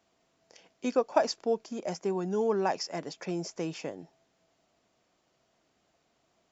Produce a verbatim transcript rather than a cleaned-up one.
It got quite spooky as there were no lights at the train station